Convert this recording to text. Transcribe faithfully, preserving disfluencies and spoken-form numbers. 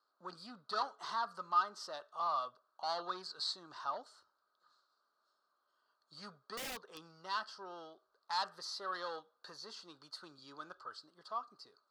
when you don't have the mindset of always assume health, you build a natural adversarial positioning between you and the person that you're talking to.